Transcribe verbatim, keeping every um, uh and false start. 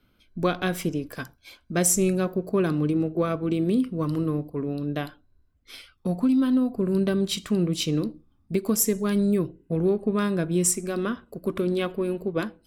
bwa Afirika basinga kukola mulimu gwa bulimi wamu n'okulunda. Okulima n'okulunda mu kitundu kino bikosebwa nnyo olw'okubanga byesigama ku kutonnya kw'enkuba